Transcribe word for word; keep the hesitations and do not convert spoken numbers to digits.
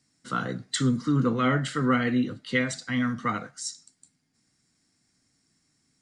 to include a large variety of cast iron products.